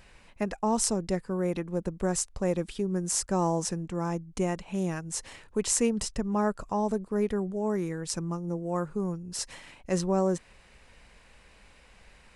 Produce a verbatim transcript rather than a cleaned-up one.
and also decorated with a breastplate of human skulls and dried dead hands, which seemed to mark all the greater warriors among the Warhoons, as well as